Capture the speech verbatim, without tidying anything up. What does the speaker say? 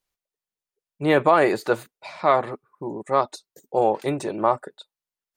Nearby is the Bharurat or Indian market.